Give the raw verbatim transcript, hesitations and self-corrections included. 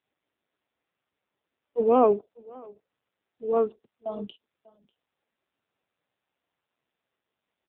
Waouh, waouh, c'est dingue.